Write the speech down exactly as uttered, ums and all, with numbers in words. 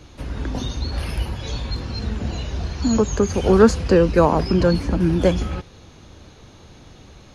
이것도 저 어렸을 때 여기 와본 적 있었는데